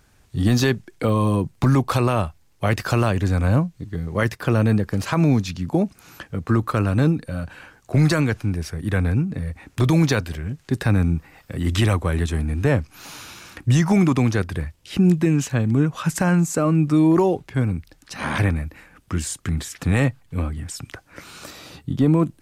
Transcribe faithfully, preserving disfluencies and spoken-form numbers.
이게 이제 어, 블루 칼라, 화이트 칼라 이러잖아요. 화이트 칼라는 약간 사무직이고 블루 칼라는 공장 같은 데서 일하는 노동자들을 뜻하는 얘기라고 알려져 있는데 미국 노동자들의 힘든 삶을 화사한 사운드로 표현은 잘 해낸 브루스 스프링스틴의 음악이었습니다. 이게 뭐